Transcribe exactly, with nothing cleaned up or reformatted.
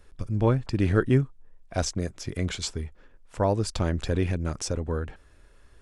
"Button Boy, did he hurt you?" asked Nancy anxiously, for all this time Teddy had not said a word.